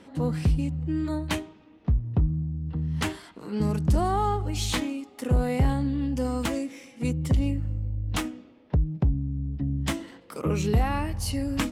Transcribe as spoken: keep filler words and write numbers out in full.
похитно в нуртовищі трояндових вітрів кружлять у